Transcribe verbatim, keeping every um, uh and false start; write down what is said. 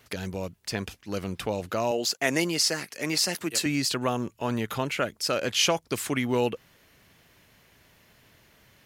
game by ten, eleven, twelve goals, and then you're sacked. And you're sacked with yep. two years to run on your contract. So it shocked the footy world.